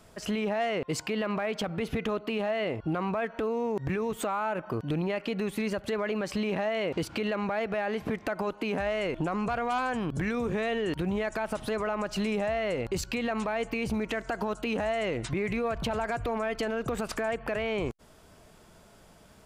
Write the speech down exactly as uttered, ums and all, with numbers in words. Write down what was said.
मछली है, इसकी लंबाई छब्बीस फीट होती है। नंबर टू, ब्लू शार्क दुनिया की दूसरी सबसे बड़ी मछली है, इसकी लंबाई बयालीस फीट तक होती है। नंबर वन, ब्लू व्हेल दुनिया का सबसे बड़ा मछली है, इसकी लंबाई तीस मीटर तक होती है। वीडियो अच्छा लगा तो हमारे चैनल को सब्सक्राइब करें।